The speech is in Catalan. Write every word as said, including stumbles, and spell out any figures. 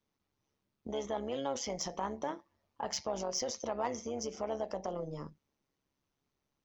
Des del mil nou-cents setanta exposa els seus treballs dins i fora de Catalunya.